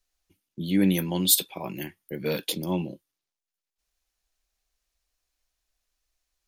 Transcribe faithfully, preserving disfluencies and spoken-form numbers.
You and your monster partner revert to normal.